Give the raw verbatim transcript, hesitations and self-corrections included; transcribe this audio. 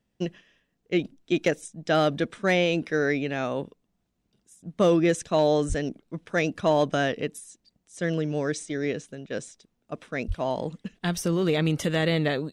it, it gets dubbed a prank or, you know, bogus calls and a prank call, but it's certainly more serious than just a prank call. Absolutely. I mean, to that end, uh,